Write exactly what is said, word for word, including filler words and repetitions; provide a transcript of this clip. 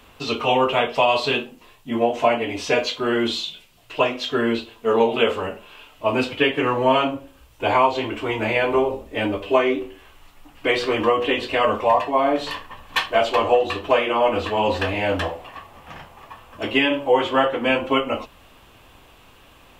This is a Kohler type faucet. You won't find any set screws, plate screws. They're a little different. On this particular one, the housing between the handle and the plate basically rotates counterclockwise. That's what holds the plate on as well as the handle. Again, always recommend putting a